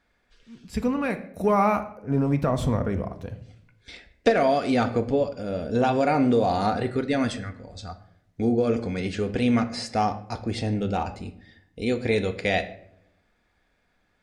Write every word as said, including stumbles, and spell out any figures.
Secondo me qua le novità sono arrivate. Però, Jacopo, eh, lavorando a, ricordiamoci una cosa, Google, come dicevo prima, sta acquisendo dati e io credo che